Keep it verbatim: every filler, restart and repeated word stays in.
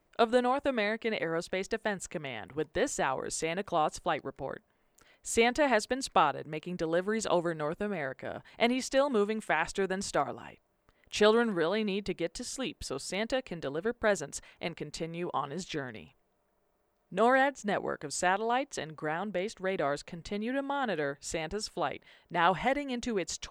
of the North American Aerospace Defense Command with this hour's Santa Claus Flight Report. Santa has been spotted making deliveries over North America, and he's still moving faster than Starlight. Children really need to get to sleep so Santa can deliver presents and continue on his journey. NORAD's network of satellites and ground-based radars continue to monitor Santa's flight, now heading into its